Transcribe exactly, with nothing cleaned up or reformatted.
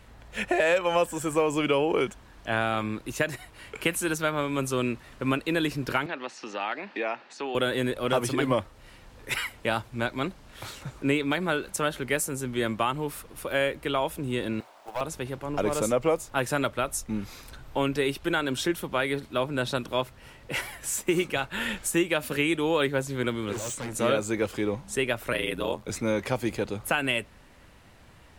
Hä, warum hast du das jetzt aber so wiederholt? Ähm, ich hatte, kennst du das manchmal, wenn man so einen, wenn man innerlichen Drang hat, was zu sagen? Ja. So, oder, oder hab ich Beispiel, immer. Ja, merkt man. Nee, manchmal, zum Beispiel gestern sind wir am Bahnhof äh, gelaufen, hier in, wo war das, welcher Bahnhof Alexanderplatz? war das? Alexanderplatz. Hm. Und äh, ich bin an einem Schild vorbeigelaufen, da stand drauf Sega, Segafredo, ich weiß nicht mehr, wie man das aussprechen soll. Ja, Segafredo. Segafredo. Ist eine Kaffeekette. Zanet.